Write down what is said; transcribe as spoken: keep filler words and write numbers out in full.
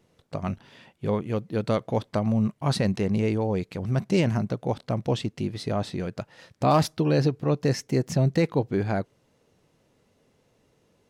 jo, jo, jota kohtaan mun asenteeni ei ole oikein, mutta mä teen häntä kohtaan positiivisia asioita. Taas tulee se protesti, että se on tekopyhää.